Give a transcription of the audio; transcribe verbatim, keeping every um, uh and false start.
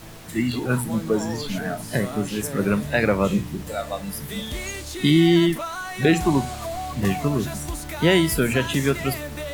Desde antes do Buzz existir, na real. É, inclusive esse programa é gravado em tudo. Gravado no segundo. E beijo pro Lucas. Beijo pro Lucas. E é isso, eu já tive outros